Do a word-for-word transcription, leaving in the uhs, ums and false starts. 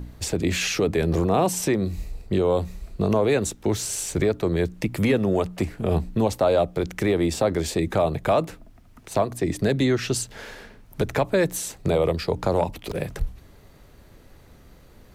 Mēs arī šodien runāsim, jo no, no vienas puses rietumi ir tik vienoti nostājā pret Krievijas agresiju kā nekad, sankcijas nebijušas, bet kāpēc nevaram šo karu apturēt?